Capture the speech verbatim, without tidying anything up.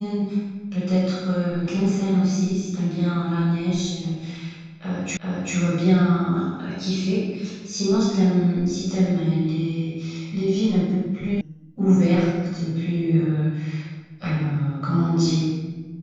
peut-être, heu, Tlemcen aussi si tu aimes bien la neige, heu heu, tu heu, tu vas bien, heu, kiffer. Sinon si tu aimes si tu aimes les les villes un peu plus ouvertes, plus, heu heu, comment on dit?